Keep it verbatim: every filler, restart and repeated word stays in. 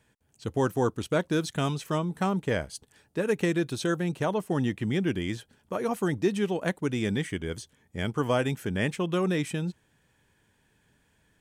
Support for Perspectives comes from Comcast, dedicated to serving California communities by offering digital equity initiatives and providing financial donations.